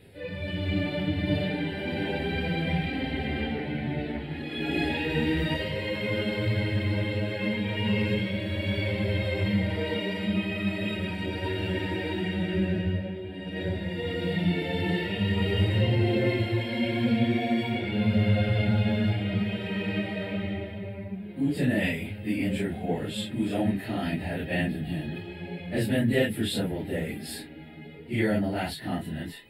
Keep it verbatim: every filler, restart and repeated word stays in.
Utenay, the injured horse, whose own kind had abandoned him, has been dead for several days. Here on the last continent,